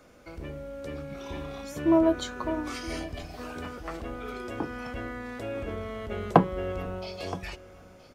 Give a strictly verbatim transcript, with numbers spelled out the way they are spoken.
З молочком.